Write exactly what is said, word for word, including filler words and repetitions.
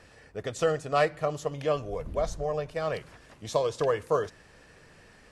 The concern tonight comes from Youngwood, Westmoreland County. You saw the story first.